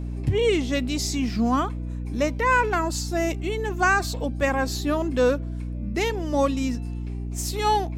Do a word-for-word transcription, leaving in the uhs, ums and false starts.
Puis, jeudi six juin, l'État a lancé une vaste opération de démolition